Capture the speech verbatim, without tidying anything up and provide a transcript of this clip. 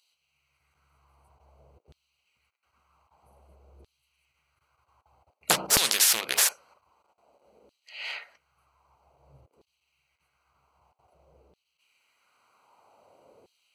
そうです、そうです。